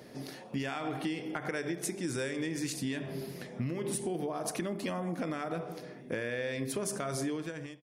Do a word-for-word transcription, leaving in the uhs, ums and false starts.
de água que, acredite se quiser, ainda existia muitos povoados que não tinham água encanada é, em suas casas, e hoje a gente